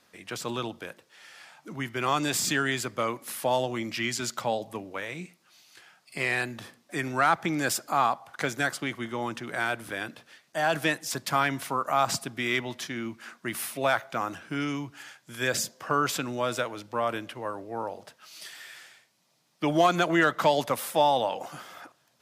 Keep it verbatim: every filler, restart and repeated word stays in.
just a little bit. We've been on this series about following Jesus called The Way. And in wrapping this up, because next week we go into Advent, Advent's a time for us to be able to reflect on who this person was that was brought into our world. The one that we are called to follow.